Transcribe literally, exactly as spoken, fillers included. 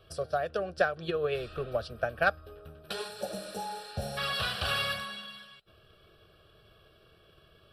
สดสายตรงจาก วี โอ เอ กรุงวอชิงตันครับ